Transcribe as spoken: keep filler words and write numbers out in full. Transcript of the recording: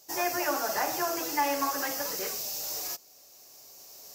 舞踊の代表的な演目の一つです。